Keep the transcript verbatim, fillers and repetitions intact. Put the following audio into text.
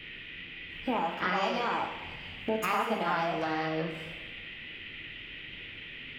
Yeah, why I, not? We'll talk as about I it. love